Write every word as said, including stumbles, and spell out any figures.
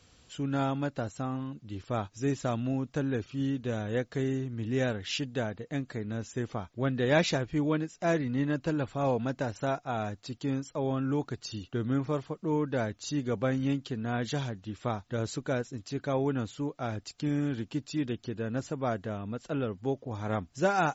suna matasan Difa zai samu tallafi da ya kai miliyar shida da ‘yan kai na sefa, wanda ya shafi wani tsari ne na tallafawa matasa a cikin tsawon lokaci domin farfado da ci gaban yankin na jihar Difa da suka tsinci kawunan su a cikin rikici da ke da nasaba da matsalar Boko Haram. Za a